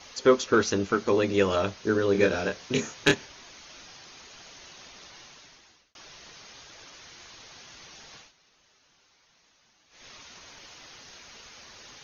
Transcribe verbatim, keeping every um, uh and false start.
spokesperson for Caligula. You're really good at it.